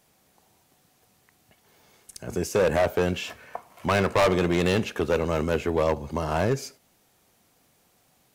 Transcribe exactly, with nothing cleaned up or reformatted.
As I said, half inch. Mine are probably going to be an inch because I don't know how to measure well with my eyes.